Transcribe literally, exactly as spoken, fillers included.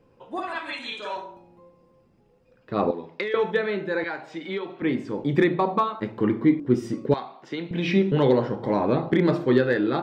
Buon appetito! Cavolo. E ovviamente ragazzi io ho preso i tre babà, eccoli qui, questi qua semplici, uno con la cioccolata, prima sfogliatella,